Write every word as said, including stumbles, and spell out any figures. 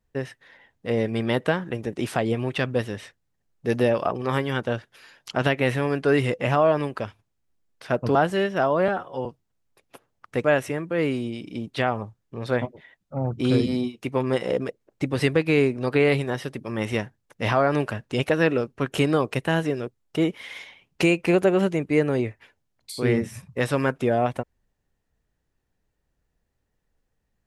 veces, eh, mi meta, la intenté y fallé muchas veces, desde a- unos años atrás, hasta que en ese momento dije, es ahora o nunca. O sea, O- tú haces ahora o te para siempre y, y chao, no sé. o- Ok, Y tipo, me, eh, me- tipo, siempre que no quería ir al gimnasio, tipo, me decía, es ahora o nunca, tienes que hacerlo. ¿Por qué no? ¿Qué estás haciendo? ¿Qué, qué, qué otra cosa te impide no ir? sí. Pues eso me activaba bastante.